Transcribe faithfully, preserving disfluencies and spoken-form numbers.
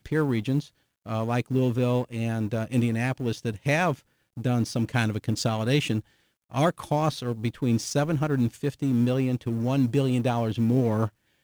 peer regions uh, like Louisville and uh, Indianapolis that have done some kind of a consolidation, our costs are between seven hundred fifty million dollars to one billion dollars more